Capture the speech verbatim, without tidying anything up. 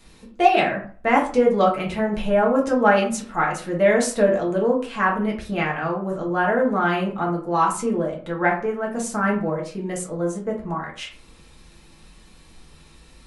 There, Beth did look and turned pale with delight and surprise, for there stood a little cabinet piano with a letter lying on the glossy lid, directed like a signboard to Miss Elizabeth March.